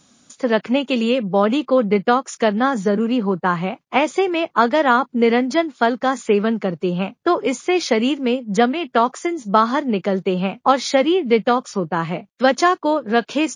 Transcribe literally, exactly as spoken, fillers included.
रखने के लिए बॉडी को डिटॉक्स करना जरूरी होता है। ऐसे में अगर आप निरंजन फल का सेवन करते हैं तो इससे शरीर में जमे टॉक्सिन्स बाहर निकलते हैं और शरीर डिटॉक्स होता है। त्वचा को रखे